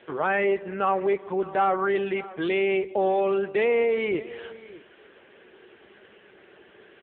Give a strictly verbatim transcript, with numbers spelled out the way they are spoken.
Right now we could uh, really play all day.